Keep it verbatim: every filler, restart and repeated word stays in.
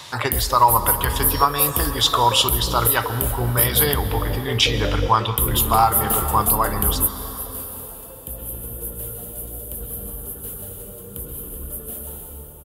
anche di sta roba, perché effettivamente il discorso di star via comunque un mese un pochettino incide per quanto tu risparmi e per quanto vai negli ostelli.